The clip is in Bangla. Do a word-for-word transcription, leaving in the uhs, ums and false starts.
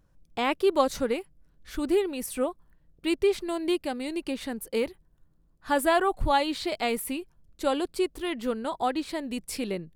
একই বছরে, সুধীর মিশ্র প্রীতিশ নন্দী কমিউনিকেশনসের 'হাজারোঁ খোয়াইশে এইসি' চলচ্চিত্রের জন্য অডিশন দিচ্ছিলেন।